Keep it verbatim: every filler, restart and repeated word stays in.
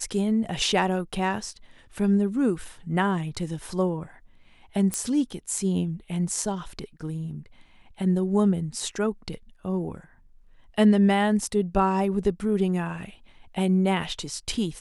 skin a shadow cast from the roof nigh to the floor, and sleek it seemed, and soft it gleamed, and the woman stroked it o'er. And the man stood by with a brooding eye, and gnashed his teeth